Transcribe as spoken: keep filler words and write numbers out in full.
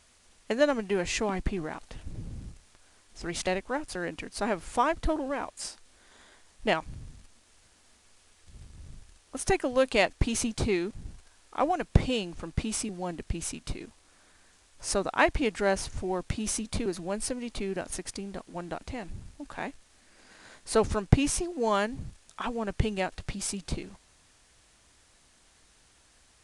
And then I'm going to do a show I P route. Three static routes are entered, so I have five total routes. Now, let's take a look at P C two. I want to ping from P C one to P C two. So the I P address for P C two is one seventy-two dot sixteen dot one dot ten. Okay. So from P C one, I want to ping out to P C two.